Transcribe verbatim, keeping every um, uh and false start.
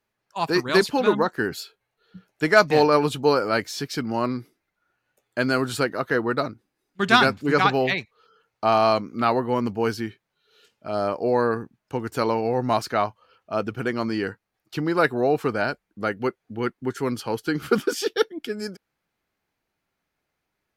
off they, the rails. They pulled a Rutgers. They got bowl yeah. eligible at like six and one, and then we're just like, okay, we're done. We're done. We got, we we got, got the bowl. Hey. Um, now we're going to Boise, uh, or Pocatello or Moscow, uh, depending on the year. Can we like roll for that? Like, what, what, which one's hosting for this year? Can you?